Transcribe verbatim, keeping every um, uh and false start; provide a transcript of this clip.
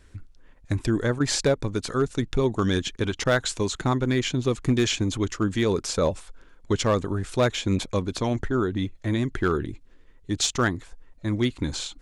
And through every step of its earthly pilgrimage, it attracts those combinations of conditions which reveal itself, which are the reflections of its own purity and impurity, its strength and weakness.